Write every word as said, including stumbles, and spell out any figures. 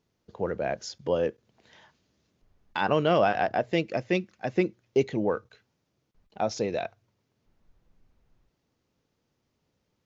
quarterbacks, but I don't know. I, I think I think I think it could work. I'll say that.